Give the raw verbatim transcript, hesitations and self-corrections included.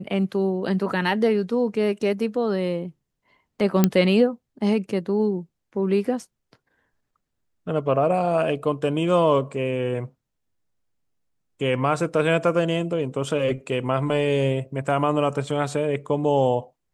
en tu, en tu canal de YouTube, ¿qué, qué tipo de, de contenido es el que tú publicas? Bueno, por ahora el contenido que, que más aceptación está teniendo y entonces el que más me, me está llamando la atención hacer es cómo